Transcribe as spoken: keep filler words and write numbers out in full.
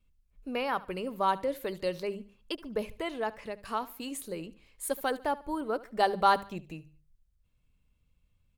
ਮੈਂ ਆਪਣੇ water filter ਲਈ ਇੱਕ ਬਿਹਤਰ ਰੱਖ ਰਖਾਅ ਫੀਸ ਲਈ ਸਫ਼ਲਤਾਪੂਰਵਕ ਗੱਲਬਾਤ ਕੀਤੀ